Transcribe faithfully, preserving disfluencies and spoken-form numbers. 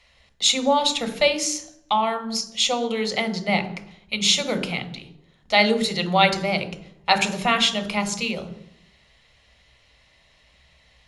She washed her face, arms, shoulders, and neck in sugar candy, diluted in white of egg, after the fashion of Castile.